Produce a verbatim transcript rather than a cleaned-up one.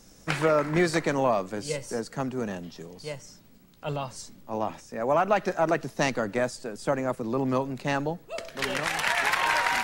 Uh, music and love has, yes. has come to an end, Jules. Yes. Alas. Alas. Yeah. Well, I'd like to. I'd like to thank our guests, uh, starting off with Little Milton Campbell. Little Milton.